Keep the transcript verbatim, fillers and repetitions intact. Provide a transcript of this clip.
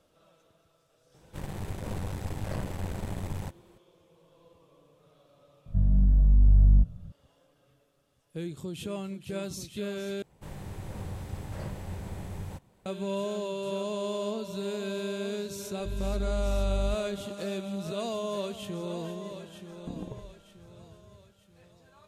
ای خوشان کس که جواز سفرش امضا شد،